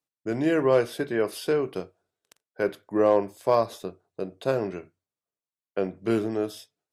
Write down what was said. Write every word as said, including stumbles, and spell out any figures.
The nearby city of Ceuta had grown faster than Tanger, and business